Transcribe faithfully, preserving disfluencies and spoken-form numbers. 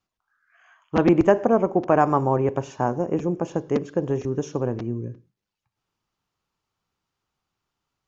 L'habilitat per a recuperar memòria passada és un passatemps que ens ajuda a sobreviure.